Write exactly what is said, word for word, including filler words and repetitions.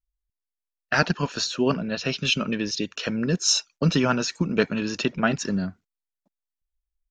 Er hatte Professuren an der Technischen Universität Chemnitz und der Johannes-Gutenberg-Universität Mainz inne.